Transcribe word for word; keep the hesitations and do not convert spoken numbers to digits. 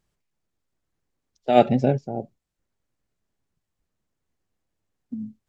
सात हैं सर, सात। हम्म।